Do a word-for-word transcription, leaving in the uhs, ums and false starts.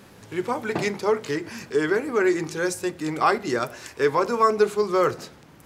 Republic in Turkey, a very, very interesting in idea, a what a wonderful word.